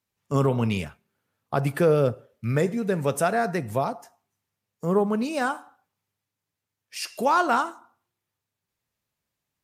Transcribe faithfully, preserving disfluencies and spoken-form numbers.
în România. Adică mediul de învățare adecvat în România, școala